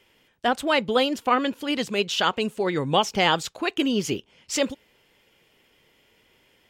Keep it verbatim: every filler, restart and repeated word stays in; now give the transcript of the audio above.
That's why Blaine's Farm and Fleet has made shopping for your must-haves quick and easy. Simply